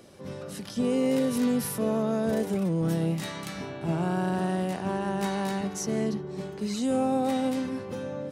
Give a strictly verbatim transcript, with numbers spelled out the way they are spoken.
Forgive me for the way I acted, 'cause you're